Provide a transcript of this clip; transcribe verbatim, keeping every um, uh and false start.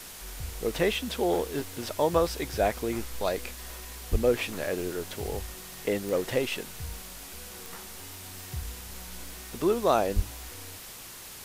Rotation tool is, is almost exactly like the motion editor tool in rotation. The blue line